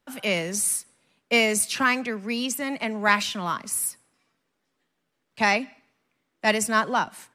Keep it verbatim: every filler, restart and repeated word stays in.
is, is trying to reason and rationalize. Okay? That is not love.